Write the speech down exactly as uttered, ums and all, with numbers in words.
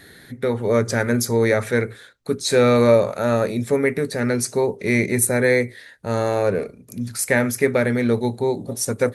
तो चैनल्स हो या फिर कुछ इंफॉर्मेटिव चैनल्स को ये ये सारे स्कैम्स के बारे में लोगों को कुछ सतर्क